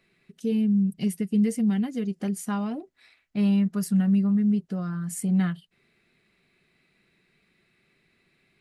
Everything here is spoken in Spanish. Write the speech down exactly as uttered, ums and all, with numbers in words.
que mm, este fin de semana, y ahorita el sábado, eh, pues un amigo me invitó a cenar.